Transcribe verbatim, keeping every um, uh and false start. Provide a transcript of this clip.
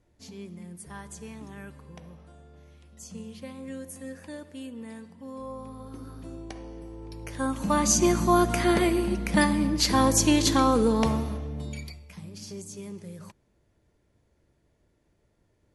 只能擦肩而过，既然如此何必难过。看花谢花开，看潮起潮落，看世间被